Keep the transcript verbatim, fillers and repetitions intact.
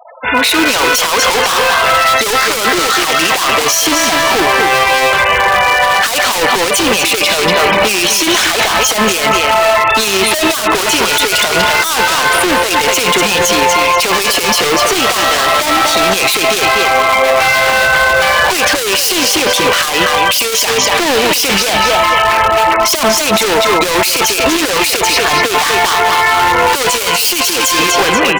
出枢纽桥头港，游客陆海离岛的新门户。海口国际免税城与新海港相连，以三亚国际免税城二点四倍的建筑面积，成为全球最大的单体免税店。荟萃世界品牌，揭晓购物盛宴。项目建筑由世界一流设计团队打造，构建世界级文旅